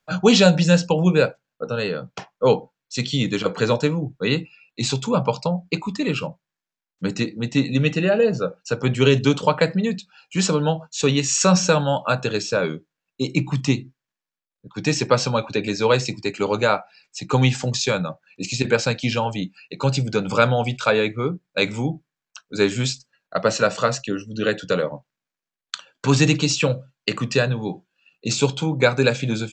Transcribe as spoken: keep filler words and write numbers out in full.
Oui, j'ai un business pour vous. Mais... Attendez, euh... oh, c'est qui? Déjà, présentez-vous, vous voyez? Et surtout, important, écoutez les gens. Mettez, mettez, mettez-les à l'aise. Ça peut durer deux, trois, quatre minutes. Juste simplement, soyez sincèrement intéressés à eux. Et écoutez. Écoutez, c'est pas seulement écouter avec les oreilles, c'est écouter avec le regard. C'est comment ils fonctionnent. Est-ce que c'est des personnes à qui j'ai envie? Et quand ils vous donnent vraiment envie de travailler avec eux, avec vous, vous avez juste à passer la phrase que je vous dirai tout à l'heure. Posez des questions, écoutez à nouveau. Et surtout, gardez la philosophie